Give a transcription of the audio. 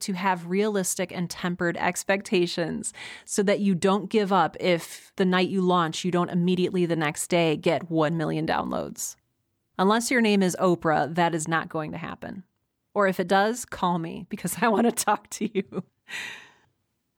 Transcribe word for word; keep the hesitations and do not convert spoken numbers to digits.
to have realistic and tempered expectations so that you don't give up if the night you launch, you don't immediately the next day get one million downloads. Unless your name is Oprah, that is not going to happen. Or if it does, call me because I want to talk to you.